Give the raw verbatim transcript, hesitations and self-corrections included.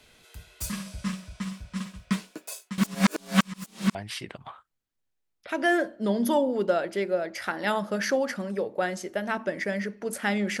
关系的吗？它跟农作物的这个产量和收成有关系，但它本身是不参与生